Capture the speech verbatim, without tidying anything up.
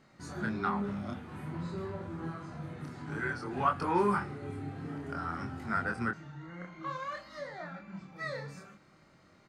phenomenal. There's a Watto. Um, not as much.